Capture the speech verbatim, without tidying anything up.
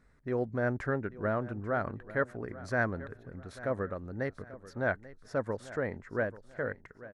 The old man turned it round and round, carefully examined it, and discovered on the nape of its neck several strange red characters.